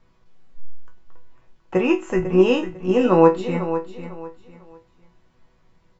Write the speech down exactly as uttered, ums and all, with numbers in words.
тридцать дней и ночи.